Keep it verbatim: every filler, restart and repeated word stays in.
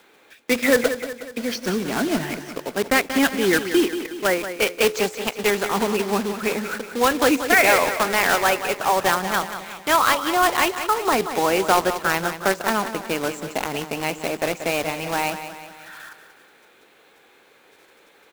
Because you're so young in high school. Like, that can't be your peak. Like, it, it just can't, there's only one way, one place to go from there. Like, it's all downhill. No, I, you know what, I tell my boys all the time, of course, I don't think they listen to anything I say, but I say it anyway.